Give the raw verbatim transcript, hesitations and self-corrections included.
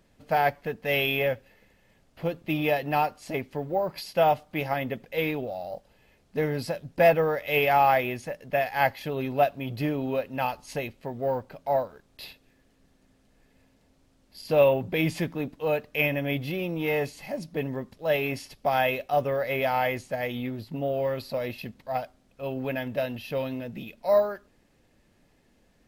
The fact that they uh, put the uh, not safe for work stuff behind a paywall. There's better A Is that actually let me do not safe for work art. So basically put Anime Genius has been replaced by other A Is that I use more, so I should, uh, when I'm done showing the art,